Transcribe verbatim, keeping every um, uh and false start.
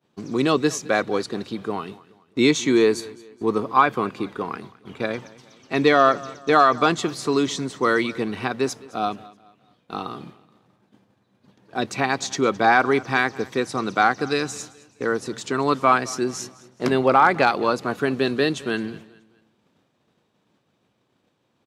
We know this bad boy is going to keep going. The issue is, will the iPhone keep going? Okay, and there are there are a bunch of solutions where you can have this uh, um, attached to a battery pack that fits on the back of this. There is external devices, and then what I got was my friend Ben Benjamin